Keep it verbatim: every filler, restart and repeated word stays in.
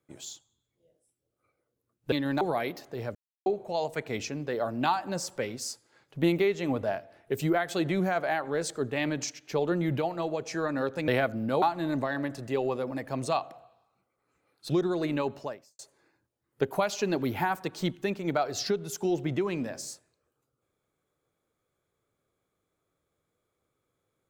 use. And you're not right. They have no qualification. They are not in a space to be engaging with that. If you actually do have at-risk or damaged children, you don't know what you're unearthing. They have no not in an environment to deal with it when it comes up. So literally no place. The question that we have to keep thinking about is, should the schools be doing this?